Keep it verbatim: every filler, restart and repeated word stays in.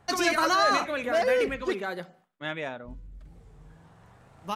मेरे को मिल गया, डैडी मेरे को मिल गया, आजा। मैं भी आ रहा हूँ।